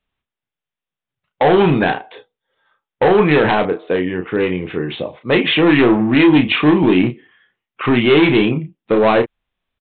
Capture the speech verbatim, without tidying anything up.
Own that. Own your habits that you're creating for yourself. Make sure you're really, truly creating the life